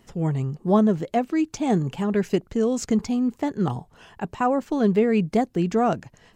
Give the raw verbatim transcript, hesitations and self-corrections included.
Warning, one of every ten counterfeit pills contain fentanyl, a powerful and very deadly drug.